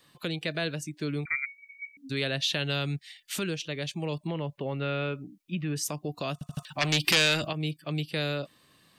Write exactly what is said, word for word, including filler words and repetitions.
sokkal inkább elveszi tőlünk jelesen fölösleges, monoton időszakokat, amik, amik, amik